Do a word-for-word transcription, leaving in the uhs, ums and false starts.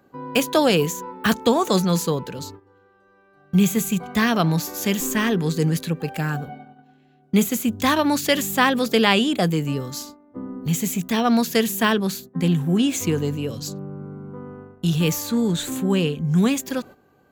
esto es, a todos nosotros. Necesitábamos ser salvos de nuestro pecado. Necesitábamos ser salvos de la ira de Dios. Necesitábamos ser salvos del juicio de Dios. Y Jesús fue nuestro